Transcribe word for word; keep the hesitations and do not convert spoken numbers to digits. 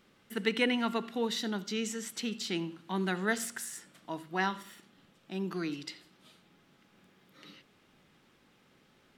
The beginning of a portion of Jesus' teaching on the risks of wealth and greed.